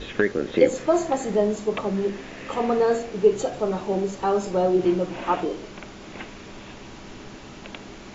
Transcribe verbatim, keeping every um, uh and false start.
frequency. Its first residents were com commoners evicted from their homes elsewhere within the Republic.